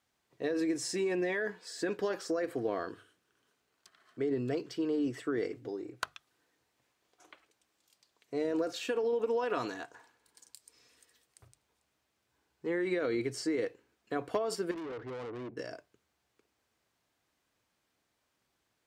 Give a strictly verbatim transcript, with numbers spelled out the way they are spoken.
As you can see in there, Simplex Life Alarm. Made in nineteen eighty-three, I believe. And let's shed a little bit of light on that. There you go, you can see it. Now pause the video if you want to read that.